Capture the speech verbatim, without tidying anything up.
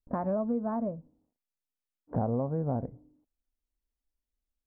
Karlovy Vary. Karlovy Vary.